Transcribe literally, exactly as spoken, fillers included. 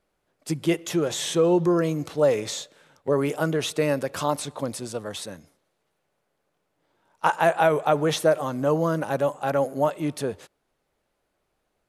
to get to a sobering place where we understand the consequences of our sin. I, I, I wish that on no one. I don't, I don't want you to